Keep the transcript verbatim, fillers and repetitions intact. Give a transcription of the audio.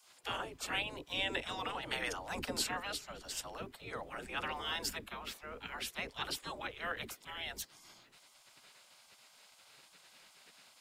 by train in Illinois, maybe the Lincoln Service or the Saluki or one of the other lines that goes through our state. Let us know what your experience